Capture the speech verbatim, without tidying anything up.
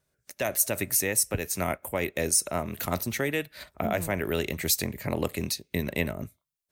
that stuff exists, but it's not quite as um, concentrated. Mm-hmm. I find it really interesting to kind of look into in, in on.